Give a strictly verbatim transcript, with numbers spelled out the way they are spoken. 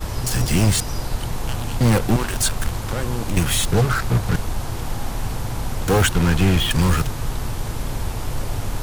задействование улицы компании и все, что... То, что, надеюсь, может